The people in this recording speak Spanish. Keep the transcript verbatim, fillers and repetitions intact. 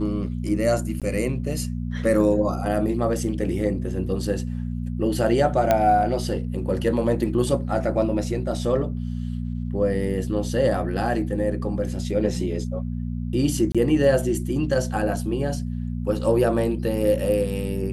mm, ideas diferentes, pero a la misma vez inteligentes. Entonces, lo usaría para, no sé, en cualquier momento, incluso hasta cuando me sienta solo, pues, no sé, hablar y tener conversaciones y eso. Y si tiene ideas distintas a las mías, pues obviamente... eh,